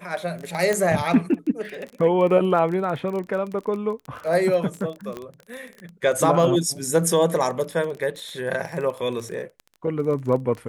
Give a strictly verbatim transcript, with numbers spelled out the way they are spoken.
عشان مش عايزها يا عم. هو ده اللي عاملين عشانه الكلام ده كله. ايوه بالظبط والله. كانت صعبه لا قوي، بالذات سواقه العربيات فيها ما كانتش حلوه خالص يعني. كل ده اتظبط في